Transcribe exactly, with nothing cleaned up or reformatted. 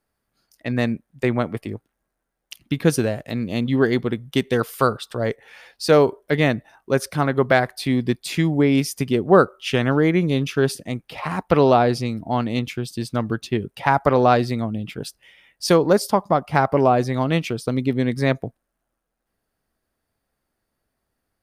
and then they went with you because of that, and and you were able to get there first, right? So again, let's kind of go back to the two ways to get work. Generating interest and capitalizing on interest is number two. Capitalizing on interest. So let's talk about capitalizing on interest. Let me give you an example.